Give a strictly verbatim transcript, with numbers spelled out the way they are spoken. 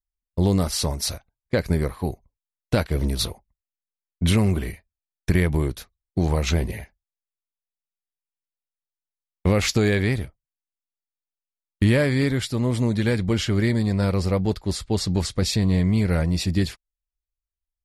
Луна солнца, как наверху, так и внизу. Джунгли требуют уважения. Во что я верю? Я верю, что нужно уделять больше времени на разработку способов спасения мира, а не сидеть в